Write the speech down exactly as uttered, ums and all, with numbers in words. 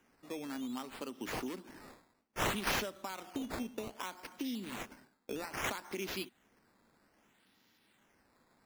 pe un animal fără cusur și să participe activ la sacrificare.